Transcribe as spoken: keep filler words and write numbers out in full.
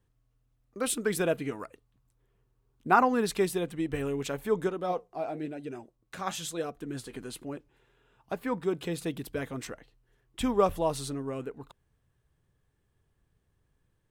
there's some things that have to go right. Not only in this case, they have to beat Baylor, which I feel good about. I, I mean, you know, cautiously optimistic at this point. I feel good K-State gets back on track. Two rough losses in a row that were